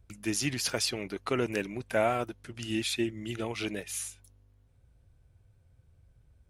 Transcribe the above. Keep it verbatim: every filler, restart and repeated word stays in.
Des illustrations de Colonel Moutarde publiées chez Milan Jeunesse.